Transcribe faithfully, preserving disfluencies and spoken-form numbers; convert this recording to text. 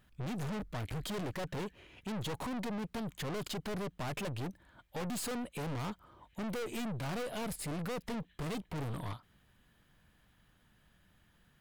ᱢᱤᱫ ᱦᱚᱲ ᱯᱟᱴᱷᱚᱠᱤᱭᱟᱹ ᱞᱮᱠᱟᱛᱮ ᱤᱧ ᱡᱚᱠᱷᱚᱱ ᱜᱮ ᱢᱤᱫᱴᱟᱝ ᱪᱚᱞᱚᱛ ᱪᱤᱛᱟᱹᱨ ᱨᱮ ᱯᱟᱴᱷ ᱞᱟᱹᱜᱤᱫ ᱚᱰᱤᱥᱚᱱ ᱮᱢᱟ ᱩᱱᱫᱚ ᱤᱧ ᱫᱟᱲᱮ ᱟᱨ ᱥᱤᱞᱜᱟᱹ ᱛᱮᱧ ᱯᱮᱨᱮᱡ ᱯᱩᱨᱚᱱᱚᱜᱼᱟ ᱾